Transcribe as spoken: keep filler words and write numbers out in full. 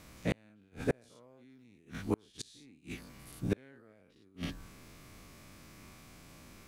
And that's all you needed was to see their attitude.